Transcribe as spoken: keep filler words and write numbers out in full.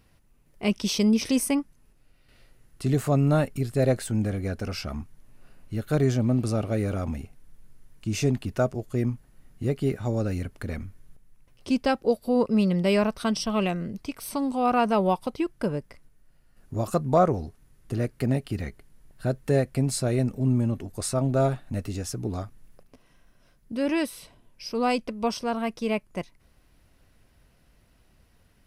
Ә кишен нишлисең? Телефонны иртәрәк сүндерергә тырышам. Йокы режимын бозарга ярамый. Кишен китап укыйм яки һавада йөреп керәм. Китап уку минем дә яраткан шөгылем, тик соңгы арада вакыт юк кебек. Вакыт бар ул, теләк кенә кирәк. Хәтта көн сайын ун минут укысаң да нәтиҗәсе була. Дөрес, шулай итеп башларга кирәктер.